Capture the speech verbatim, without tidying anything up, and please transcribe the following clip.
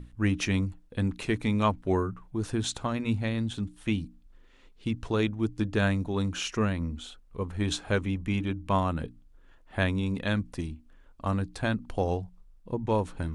Reaching and kicking upward with his tiny hands and feet, he played with the dangling strings of his heavy beaded bonnet, hanging empty on a tent pole above him.